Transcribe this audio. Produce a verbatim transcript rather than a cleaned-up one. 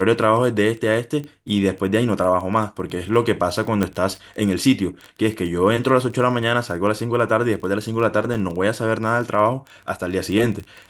horario de trabajo es de este a este y después de ahí no trabajo más, porque es lo que pasa cuando estás en el sitio, que es que yo entro a las ocho de la mañana, salgo a las cinco de la tarde y después de las cinco de la tarde no voy a saber nada del trabajo hasta el día siguiente.